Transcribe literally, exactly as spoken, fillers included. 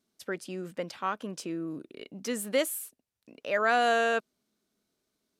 experts you've been talking to, does this era